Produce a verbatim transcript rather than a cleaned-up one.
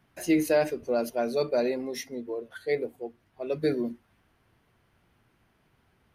یک ظرف پر از غذا برای موش میبرد. خیلی خوب، حالا بگو.